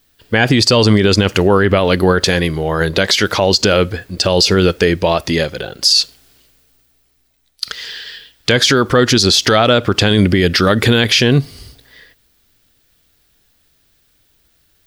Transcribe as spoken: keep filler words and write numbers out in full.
Matthews tells him he doesn't have to worry about LaGuerta anymore, and Dexter calls Deb and tells her that they bought the evidence. Dexter approaches Estrada pretending to be a drug connection.